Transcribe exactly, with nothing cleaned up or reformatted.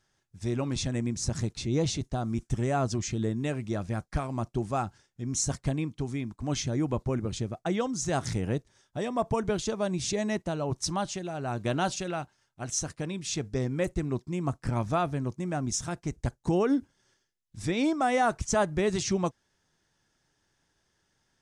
ולא משנה מי משחק. כשיש את המטריה הזו של אנרגיה והקרמה טובה, הם שחקנים טובים, כמו שהיו בפועל באר שבע. היום זה אחרת. היום הפועל באר שבע נשענת על העוצמה שלה, על ההגנה שלה, על שחקנים שבאמת הם נותנים הקרבה ונותנים מהמשחק את הכל. ואם היה קצת באיזשהו מקום,